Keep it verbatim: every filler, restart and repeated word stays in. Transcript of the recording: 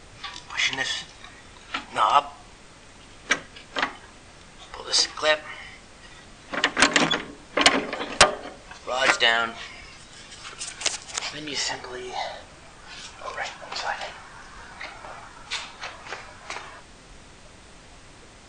Washing this knob. Pull this clip. Rods down. Then you simply, oh right, one side.